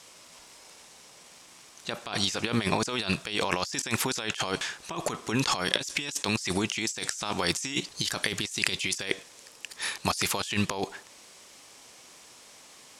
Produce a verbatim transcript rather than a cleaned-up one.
一百二十一名澳洲人被俄羅斯政府制裁，包括本台 S B S 董事會主席薩維茲以及 A B C 嘅主席。莫斯科宣布